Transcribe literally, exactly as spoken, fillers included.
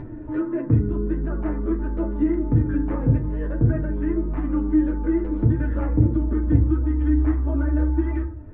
Letztendlich tut sich das ein Böses auf jeden ziemlich peinlich. Es wäre dein Lebensstil, nur viele Besenstile reißen. Du bedienst so die Klischees von einer Szene.